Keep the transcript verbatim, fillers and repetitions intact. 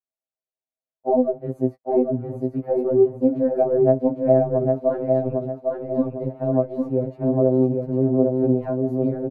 All of this is all of this is because when the intergovernmental panel has one hand on how much C O two will leave to remove from the atmosphere.